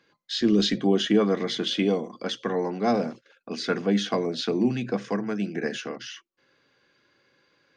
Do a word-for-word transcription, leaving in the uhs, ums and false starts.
Si la situació de recessió és prolongada, els serveis solen ser l'única forma d'ingressos.